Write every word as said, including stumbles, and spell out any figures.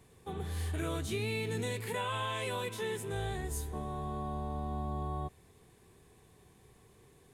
rodzinny kraj, ojczyznę swą.